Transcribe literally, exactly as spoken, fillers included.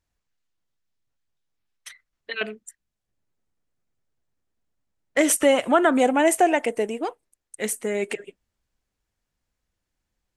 Claro. Este, bueno, mi hermana esta, la que te digo, este, que